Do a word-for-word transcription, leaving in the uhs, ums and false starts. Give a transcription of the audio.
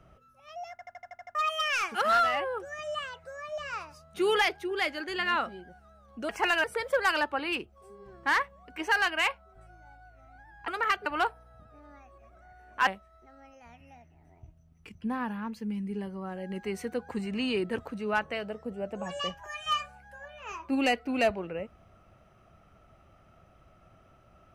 चूल है चूल है जल्दी लगाओ। दो अच्छा लग रहा है सेम सेम लग रहा पली। हाँ कैसा लग रहा है? अनु में हाथ में बोलो। कितना आराम से मेहंदी लगवा रहे, नहीं तो ऐसे तो खुजली है, इधर खुजवाते उधर खुजवाते भागते। तूल है तूल है बोल रहे।